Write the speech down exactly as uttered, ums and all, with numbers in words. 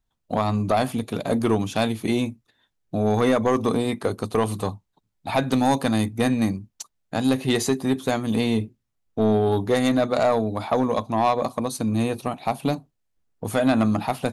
وهنضاعف لك الاجر ومش عارف ايه. وهي برضو ايه ك- كانت رافضه، لحد ما هو كان هيتجنن. قال لك هي الست دي بتعمل ايه؟ وجاي هنا بقى وحاولوا اقنعوها بقى خلاص ان هي تروح الحفله. وفعلا لما الحفله